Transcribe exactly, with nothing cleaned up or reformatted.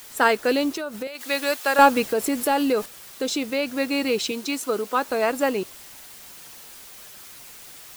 सायकलींच्यो वेगवेगळ्यो तरा विकसीत जाल्ल्यो तशी वेगवेगळी रेशींची स्वरूपां तयार जालीं.